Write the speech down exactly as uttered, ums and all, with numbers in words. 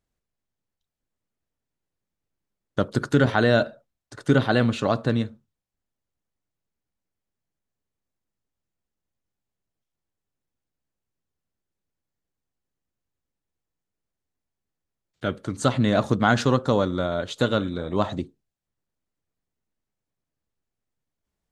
طب تقترح عليا تقترح عليا مشروعات تانية. طب تنصحني اخد معايا شركة ولا اشتغل لوحدي؟